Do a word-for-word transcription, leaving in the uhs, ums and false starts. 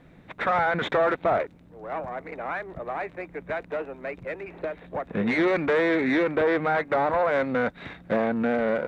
trying to start a fight. Well, I mean, I'm, I think that that doesn't make any sense whatsoever. And you and Dave, you and Dave McDonald and uh, and uh,